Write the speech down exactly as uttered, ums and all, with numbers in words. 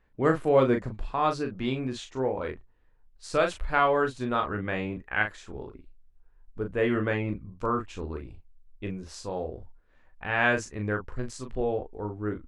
Wherefore the composite being destroyed, such powers do not remain actually, but they remain virtually in the soul, as in their principle or root.